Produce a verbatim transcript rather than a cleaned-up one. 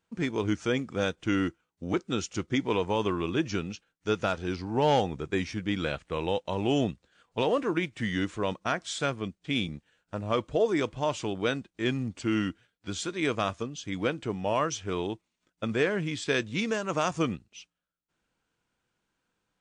people who think that to witness to people of other religions, that that is wrong, that they should be left al- alone. Well, I want to read to you from Acts seventeen, and how Paul the Apostle went into the city of Athens. He went to Mars Hill, and there he said, Ye men of Athens,